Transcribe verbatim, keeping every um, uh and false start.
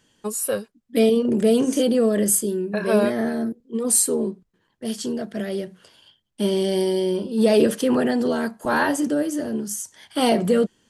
Nossa. Bem, bem interior, assim, bem Aham. na, no sul, pertinho da praia. É, e aí eu fiquei morando lá quase dois anos. É, deu.